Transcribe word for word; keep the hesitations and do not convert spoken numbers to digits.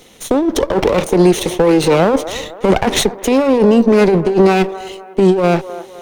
voelt ook echt de liefde voor jezelf, dan accepteer je niet meer de dingen die je